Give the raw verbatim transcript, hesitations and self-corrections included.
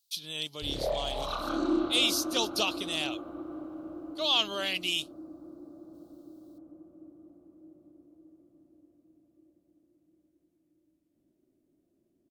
in anybody's mind. And he's still ducking out. Go on, Randy.